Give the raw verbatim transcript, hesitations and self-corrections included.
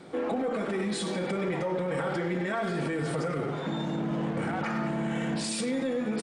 Como eu cantei isso tentando imitar o Tony Hatton milhares de vezes, fazendo errado.